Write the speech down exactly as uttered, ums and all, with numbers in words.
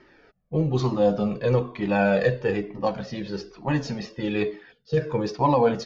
Umbusaldajad on Enokile ette heitnud agressiivset valitsemisstiili, sekkumist vallavalitsuse